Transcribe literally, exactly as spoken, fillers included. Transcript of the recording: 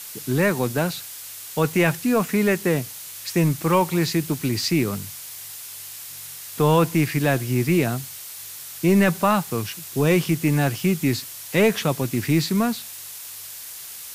λέγοντας ότι αυτή οφείλεται στην πρόκληση του πλησίον. Το ότι η φιλαργυρία είναι πάθος που έχει την αρχή της έξω από τη φύση μας,